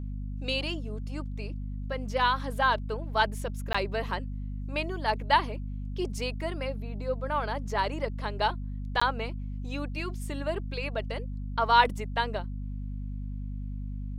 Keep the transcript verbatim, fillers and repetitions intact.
ਮੇਰੇ ਯੂਟਿਊਬ 'ਤੇ ਪੰਜਾਹ ਹਜ਼ਾਰ ਤੋਂ ਵੱਧ ਸਬਸਕ੍ਰਾਈਬਰ ਹਨ। ਮੈਨੂੰ ਲੱਗਦਾ ਹੈ ਕੀ ਜੇਕਰ ਮੈਂ ਵੀਡੀਓ ਬਣਾਉਣਾ ਜਾਰੀ ਰੱਖਾਂਗਾ, ਤਾਂ ਮੈਂ "YouTube silver play button" award ਜਿੱਤਾਂਗਾ।